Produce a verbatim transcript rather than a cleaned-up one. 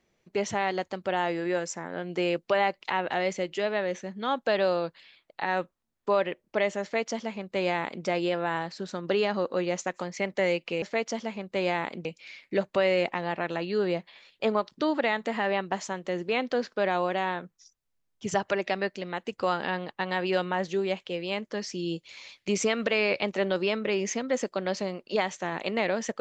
empieza la temporada lluviosa, donde pueda, a, a veces llueve, a veces no, pero ah, por, por esas fechas la gente ya, ya lleva sus sombrillas o, o ya está consciente de que fechas la gente ya de- los puede agarrar la lluvia. En octubre antes habían bastantes vientos, pero ahora quizás por el cambio climático han, han habido más lluvias que vientos y diciembre, entre noviembre y diciembre se conocen, y hasta enero se